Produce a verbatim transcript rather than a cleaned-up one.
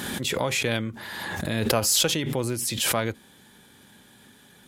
pięć osiem, ta z trzeciej pozycji, czwarta